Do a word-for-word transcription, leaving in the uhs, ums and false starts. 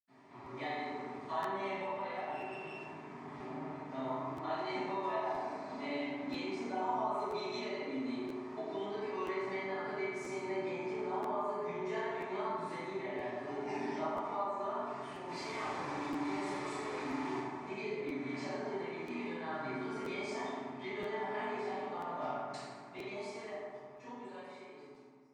يعني anne babaya tamam anne babaya e, gencin daha fazla bilgi verebildiği, okulundaki öğretmenin, akademisyenine gencin daha fazla güncel dünya düzeniyle alakalı daha fazla bir şey yapabildiği, dil edebildiği, çabuk edebildiği bir dönemdeyiz. Dolayısıyla gençler bir dönem her geçen yıl daha var ve gençlere çok güzel bir şey